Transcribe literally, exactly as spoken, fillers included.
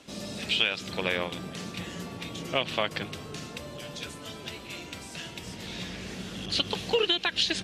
Przejazd kolejowy. O fuck. Co to kurde tak wszystko